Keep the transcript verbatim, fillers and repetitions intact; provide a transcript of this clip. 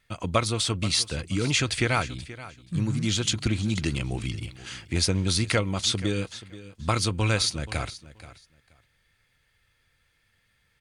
bardzo osobiste i oni się otwierali i mówili rzeczy, których nigdy nie mówili. Więc ten musical ma w sobie bardzo bolesne karty.